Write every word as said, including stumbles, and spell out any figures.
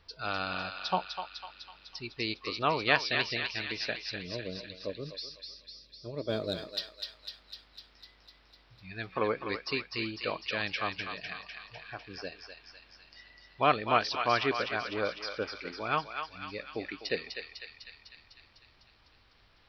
uh, top T P equals null. Yes, anything can be set to null without any problems. And what about that? You can then follow it with T P dot J and try and print it out. What happens there? Well, it might surprise you, but that works perfectly well, and you get forty-two.